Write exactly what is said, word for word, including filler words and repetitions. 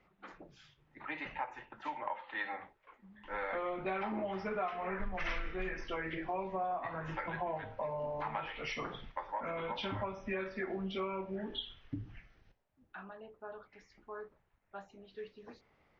Die Kritik hat sich bezogen auf den در اون موضوع در مورد مبارزه اسرائیلی ها و امریکا ها داشته شد. چه خاصیتی اونجا بود؟ Amalek war doch das Volk, was sie nicht durch die Wüste